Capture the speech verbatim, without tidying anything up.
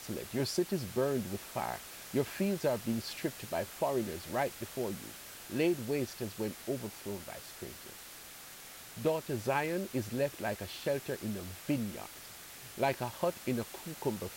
desolate. Your cities burned with fire. Your fields are being stripped by foreigners right before you, laid waste as when overthrown by strangers. Daughter Zion is left like a shelter in a vineyard, like a hut in a cucumber